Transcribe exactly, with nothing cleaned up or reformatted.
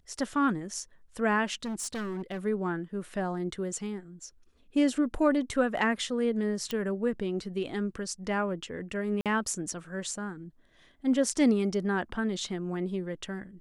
Stephanus thrashed and stoned every one who fell into his hands. He is reported to have actually administered a whipping to the Empress Dowager during the absence of her son, and Justinian did not punish him when he returned.